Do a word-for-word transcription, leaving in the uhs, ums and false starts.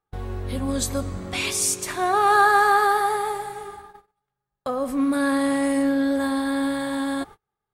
It was the best time of my life.